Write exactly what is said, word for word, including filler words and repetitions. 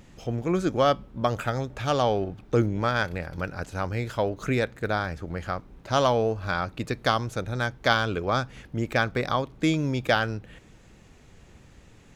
ผมก็รู้สึกว่าบางครั้งถ้าเราตึงมากเนี่ยมันอาจจะทำให้เขาเครียดก็ได้ถูกไหมครับถ้าเราหากิจกรรมสันทนาการหรือว่ามีการไปเอาท์ติ้งมีการ